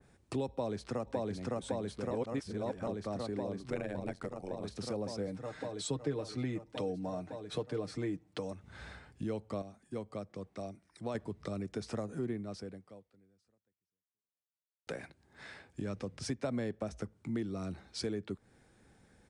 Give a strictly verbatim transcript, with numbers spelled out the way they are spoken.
globaali strateginen kysymys, sillä ottaa silloin Venäjän näkökulmasta sellaiseen sotilasliittoumaan, sotilasliittoon, joka, joka tota, vaikuttaa niiden ydinaseiden kautta niiden strategiseen. Ja tota, sitä me ei päästä millään selitykseen.